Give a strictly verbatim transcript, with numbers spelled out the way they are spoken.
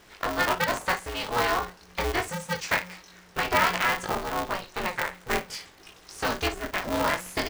a little bit of sesame oil, and this is the trick. My dad adds a little white vinegar, right? So it gives it that little acidity.